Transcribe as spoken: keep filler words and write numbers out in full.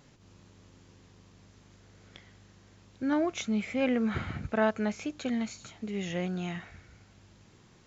научный фильм про относительность движения